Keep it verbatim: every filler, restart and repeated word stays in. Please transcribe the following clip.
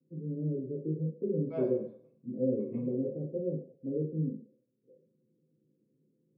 Não, já tem muita experiência É, já. É, não uhum. dá mais pra falar. Mas assim,